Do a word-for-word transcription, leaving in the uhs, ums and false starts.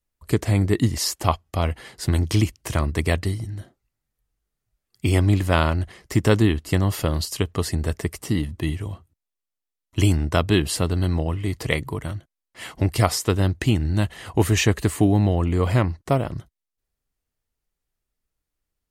Det hängde istappar som en glittrande gardin. Emil Wern tittade ut genom fönstret på sin detektivbyrå. Linda busade med Molly i trädgården. Hon kastade en pinne och försökte få Molly att hämta den.